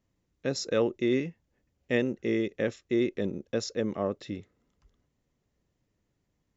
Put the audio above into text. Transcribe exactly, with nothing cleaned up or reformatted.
S L A N A F A and S M R T